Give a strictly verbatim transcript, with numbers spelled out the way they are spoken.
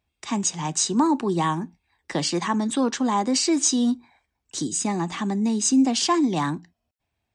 看起来其貌不扬，可是他们做出来的事情体现了他们内心的善良。